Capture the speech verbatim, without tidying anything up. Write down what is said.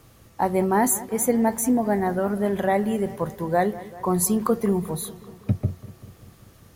Además, es el máximo ganador del Rally de Portugal con cinco triunfos.